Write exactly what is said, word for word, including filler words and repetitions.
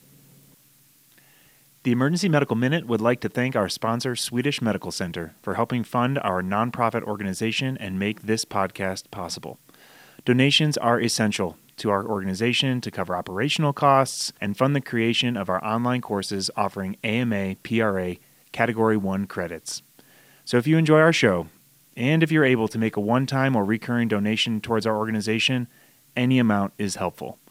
The Emergency Medical Minute would like to thank our sponsor, Swedish Medical Center, for helping fund our nonprofit organization and make this podcast possible. Donations are essential to our organization to cover operational costs and fund the creation of our online courses offering A M A P R A Category one credits. So if you enjoy our show, and if you're able to make a one-time or recurring donation towards our organization, any amount is helpful.